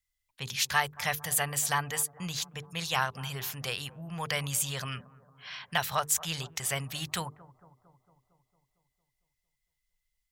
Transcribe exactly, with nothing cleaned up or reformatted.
will die Streitkräfte seines Landes nicht mit Milliardenhilfen der E U modernisieren. Nawrotzki legte sein Veto